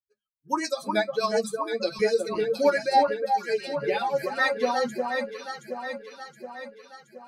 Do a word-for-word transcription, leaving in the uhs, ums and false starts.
What are your thoughts on Mac Jones, the Bears, the quarterback, down for Mac Jones?